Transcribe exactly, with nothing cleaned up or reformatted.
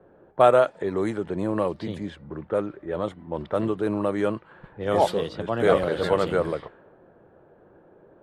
para el oído, tenía una otitis sí. brutal, y además montándote en un avión, peor, eso, sí, se pone peor, peor, se pone sí. peor la cosa.